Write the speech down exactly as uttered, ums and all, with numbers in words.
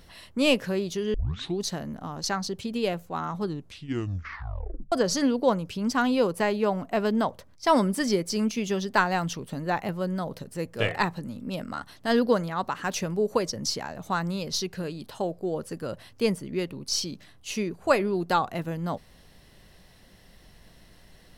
你也可以就是出成呃像是 P D F 啊，或者是 P N G， 或者是如果你平常也有在用 Evernote， 像我们自己的金句就是大量储存在 Evernote 这个 App 里面嘛，那如果你要把它全部汇整起来的话，你也是可以透过这个电子阅读器去汇入到 Evernote。